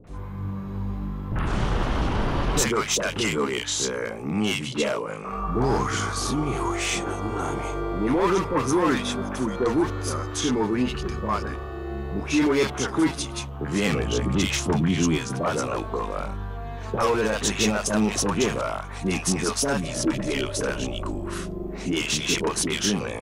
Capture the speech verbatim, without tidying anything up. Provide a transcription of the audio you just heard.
Czegoś takiego jeszcze nie widziałem. Boże, zmiłuj się nad nami. Nie możemy pozwolić, by twój dowódca trzymał wyniki tych badań. Musimy je przechwycić. Wiemy, że gdzieś w pobliżu jest baza naukowa. Paul raczej się nas tam nie spodziewa, więc nie zostawi zbyt wielu strażników. Jeśli się pospieszymy,